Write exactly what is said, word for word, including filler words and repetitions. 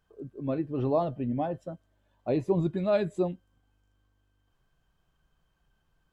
молитва желана, принимается. А если он запинается,